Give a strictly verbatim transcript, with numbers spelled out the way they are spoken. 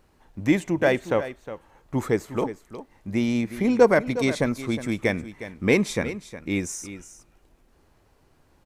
these two types of two phase flow. The field of applications which we can mention is